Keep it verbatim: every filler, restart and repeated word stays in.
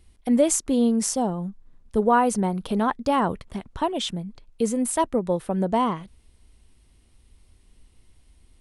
And this being so, the wise men cannot doubt that punishment is inseparable from the bad.